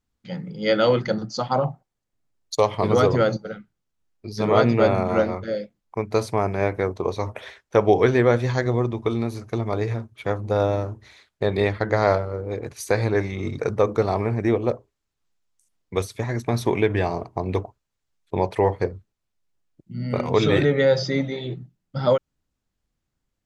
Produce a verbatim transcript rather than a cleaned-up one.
يعني هي الأول كانت صحراء، صح. انا دلوقتي زمان بقت براند دلوقتي زمان بقت آه، براندات. كنت اسمع ان هي كانت بتبقى صح. طب وقول لي بقى، في حاجه برضو كل الناس بتتكلم عليها، مش عارف ده يعني ايه حاجه تستاهل ال- الضجه اللي عاملينها دي ولا لا، بس في حاجه اسمها سوق ليبيا ع- عندكم في مطروح يعني. مم، فقول سوق لي. ليبيا يا سيدي.